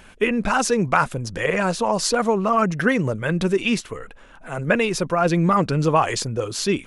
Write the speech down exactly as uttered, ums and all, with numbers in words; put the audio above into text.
In passing Baffin's Bay, I saw several large Greenlandmen to the eastward, and many surprising mountains of ice in those seas.